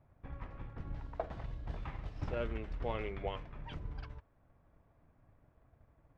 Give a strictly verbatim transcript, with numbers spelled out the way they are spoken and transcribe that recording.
seven twenty-one.